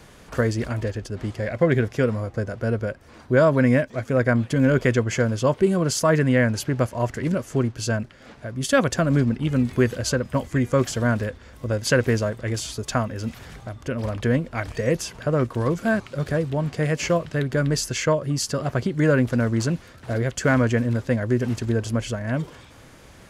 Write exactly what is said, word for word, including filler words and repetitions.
Crazy, I'm dead to the B K. I probably could have killed him if I played that better, but we are winning it. I feel like I'm doing an okay job of showing this off. Being able to slide in the air and the speed buff after, even at forty percent, uh, you still have a ton of movement, even with a setup not really focused around it. Although the setup is, I, I guess the talent isn't. I don't know what I'm doing. I'm dead. Hello, Grover. Okay, one K headshot. There we go. Missed the shot. He's still up. I keep reloading for no reason. Uh, we have two ammo gen in the thing. I really don't need to reload as much as I am.